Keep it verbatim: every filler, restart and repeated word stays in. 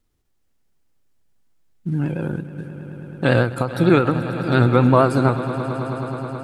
Ee, katılıyorum. Ee, ben bazen